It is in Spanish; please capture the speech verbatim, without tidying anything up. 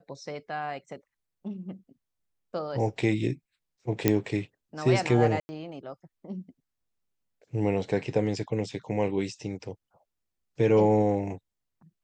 poseta, etcétera. Todo eso. Ok, eh, ok, ok. No Sí, voy es a que nadar bueno, allí ni loca. bueno, es que aquí también se conoce como algo distinto, En- pero,